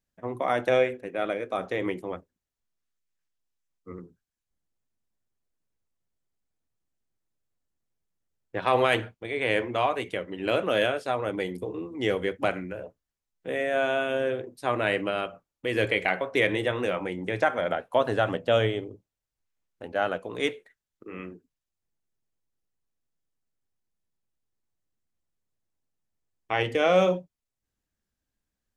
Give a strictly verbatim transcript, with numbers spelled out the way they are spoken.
không có ai chơi, thành ra là cái toàn chơi mình không à. Ừ. Thì không anh, mấy cái game đó thì kiểu mình lớn rồi á, sau này mình cũng nhiều việc bận nữa. Thế, ờ, sau này mà bây giờ kể cả có tiền đi chăng nữa mình chưa chắc là đã có thời gian mà chơi, thành ra là cũng ít. Ừ. Hay chứ.